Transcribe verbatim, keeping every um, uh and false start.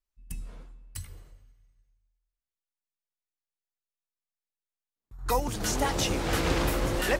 Gold statue. Let